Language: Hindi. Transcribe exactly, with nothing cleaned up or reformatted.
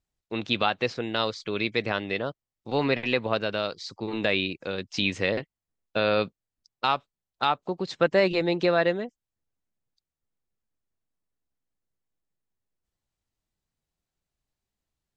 उनकी बातें सुनना, उस स्टोरी पे ध्यान देना, वो मेरे लिए बहुत ज्यादा सुकूनदायी अ, चीज है। अ, आप आपको कुछ पता है गेमिंग के बारे में?